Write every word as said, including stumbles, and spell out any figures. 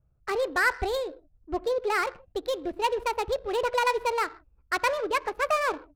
अरे बाप रे, booking clerk ticket दुसऱ्या दिवसासाठी पुढे ढकलायला विसरला. आता मी उद्या कसा जाणार?